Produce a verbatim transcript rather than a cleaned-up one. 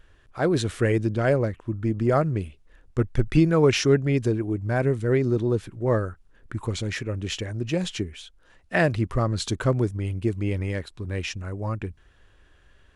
I was afraid the dialect would be beyond me, but Peppino assured me that it would matter very little if it were, because I should understand the gestures, and he promised to come with me and give me any explanation I wanted.